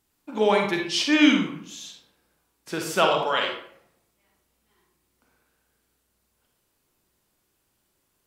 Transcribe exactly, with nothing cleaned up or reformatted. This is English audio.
I'm going to choose to celebrate.